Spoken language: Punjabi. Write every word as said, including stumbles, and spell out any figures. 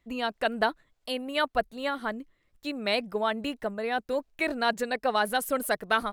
ਦੀਆਂ ਕੰਧਾਂ ਇੰਨੀਆਂ ਪਤਲੀਆਂ ਹਨ ਕੀ ਮੈਂ ਗੁਆਂਢੀ ਕਮਰਿਆਂ ਤੋਂ ਘਿਰਨਾਜਨਕ ਆਵਾਜ਼ਾਂ ਸੁਣ ਸਕਦਾ ਹਾਂ।